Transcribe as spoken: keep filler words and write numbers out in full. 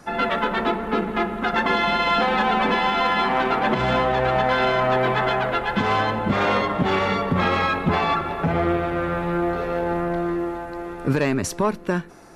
Vreme sporta